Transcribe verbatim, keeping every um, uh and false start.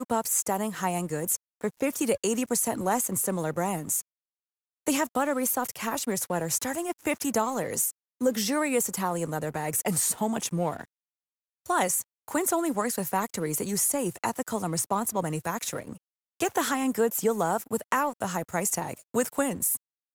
scoop up stunning high-end goods for fifty to eighty percent less than similar brands. They have buttery soft cashmere sweaters starting at fifty dollars, luxurious Italian leather bags, and so much more. Plus, Quince only works with factories that use safe, ethical, and responsible manufacturing. Get the high-end goods you'll love without the high price tag with Quince.